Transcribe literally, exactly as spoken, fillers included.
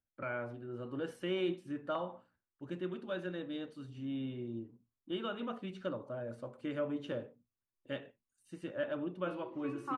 para as meninas adolescentes e tal, porque tem muito mais elementos de. E aí não é nem uma crítica, não, tá? É só porque realmente é. É, se- se- é, é muito mais uma coisa assim.